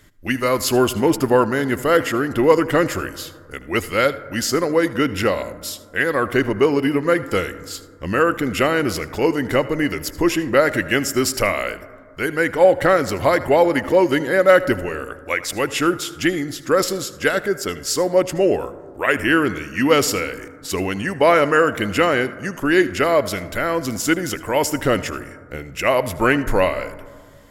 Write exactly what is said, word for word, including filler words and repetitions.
We've outsourced most of our manufacturing to other countries, and with that, we sent away good jobs and our capability to make things. American Giant is a clothing company that's pushing back against this tide. They make all kinds of high-quality clothing and activewear, like sweatshirts, jeans, dresses, jackets, and so much more, right here in the U S A. So when you buy American Giant, you create jobs in towns and cities across the country, and jobs bring pride.